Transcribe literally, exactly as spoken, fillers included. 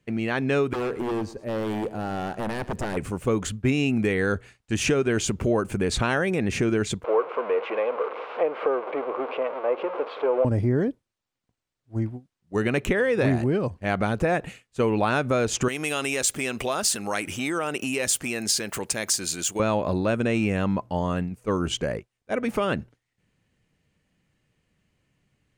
I mean, I know there is a uh, an appetite for folks being there to show their support for this hiring and to show their support for Mitch and Amber. And for people who can't make it but still want to hear it, we we're going to carry that. We will. How about that? So live uh, streaming on E S P N Plus and right here on E S P N Central Texas as well, eleven a.m. on Thursday. That'll be fun.